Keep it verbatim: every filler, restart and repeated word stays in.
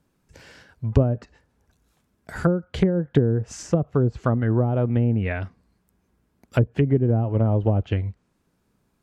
But her character suffers from erotomania. I figured it out when I was watching.